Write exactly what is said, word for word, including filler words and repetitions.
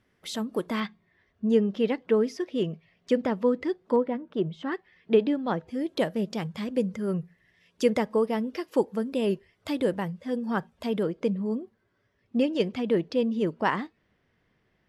cuộc sống của ta. Nhưng khi rắc rối xuất hiện, chúng ta vô thức cố gắng kiểm soát để đưa mọi thứ trở về trạng thái bình thường. Chúng ta cố gắng khắc phục vấn đề, thay đổi bản thân hoặc thay đổi tình huống. Nếu những thay đổi trên hiệu quả,